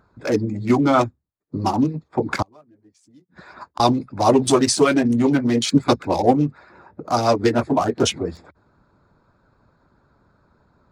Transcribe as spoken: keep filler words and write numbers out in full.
Ein junger Mann vom Cover, nämlich Sie. Ähm, warum soll ich so einem jungen Menschen vertrauen, äh, wenn er vom Alter spricht?